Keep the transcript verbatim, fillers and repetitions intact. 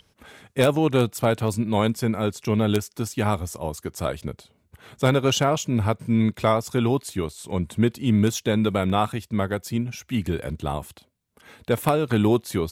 Er wurde zweitausendneunzehn als Journalist des Jahres ausgezeichnet. Seine Recherchen hatten Klaas Relotius und mit ihm Missstände beim Nachrichtenmagazin Spiegel entlarvt. Der Fall Relotius